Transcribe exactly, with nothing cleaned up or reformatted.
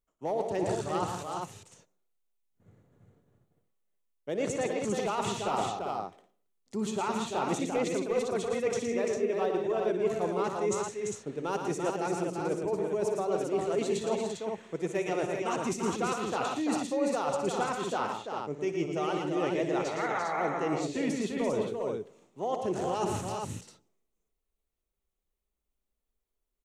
Wort hat Kraft. Wenn ich sage, du schaffst das, du schaffst das. Wir sind gestern Fußballspieler gewesen, meine beiden Buben, Micha und Mathis. Und der Mathis wird langsam zu einem Profifußballer, der Micha ist es schon. Und die sagen aber, Mathis, du schaffst das, Süß Vollgas, du schaffst das. Und dann geht alle Mühe, gell? Und dann ist Süß ist voll. Wort hat Kraft.